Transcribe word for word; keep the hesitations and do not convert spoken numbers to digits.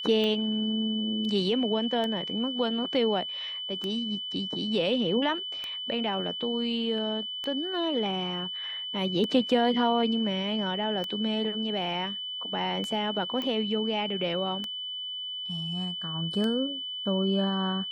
Trang gì á mà quên tên rồi, tỉnh mất quên mất tiêu rồi. Là chỉ chỉ chỉ dễ hiểu lắm. Ban đầu là tôi ờ, tính á là à, dễ chơi chơi thôi, nhưng mà ai ngờ đâu là tôi mê luôn nha bà. Còn bà sao, bà có theo yoga đều đều không? À còn chứ, tôi ờ,